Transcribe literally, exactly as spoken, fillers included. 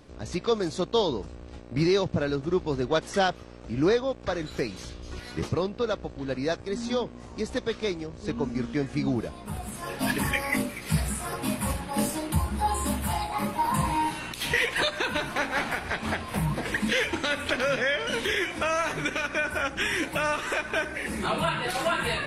Así comenzó todo. Videos para los grupos de WhatsApp y luego para el Face. De pronto la popularidad creció y este pequeño se convirtió en figura. ¡Aguante, aguante!